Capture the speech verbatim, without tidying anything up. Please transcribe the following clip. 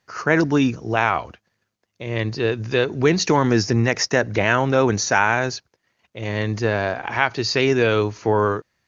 incredibly loud. And uh, the windstorm is the next step down, though, in size. And uh, I have to say, though, for